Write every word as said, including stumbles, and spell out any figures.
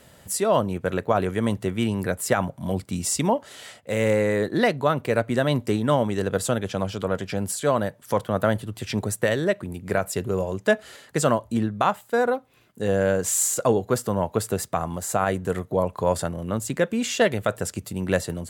per le quali ovviamente vi ringraziamo moltissimo. Eh, leggo anche rapidamente i nomi delle persone che ci hanno lasciato la recensione, fortunatamente tutti a cinque stelle, quindi grazie due volte, che sono il Buffer, eh, oh questo no, questo è spam, Cider qualcosa, non, non si capisce, che infatti ha scritto in inglese, non,